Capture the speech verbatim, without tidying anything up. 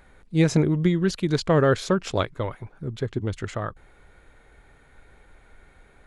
Yes, and it would be risky to start our searchlight going, objected Mister Sharp.